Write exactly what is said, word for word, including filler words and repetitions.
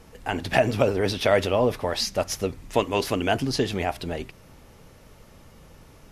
And it depends whether there is a charge at all, of course. That's the fun- most fundamental decision we have to make.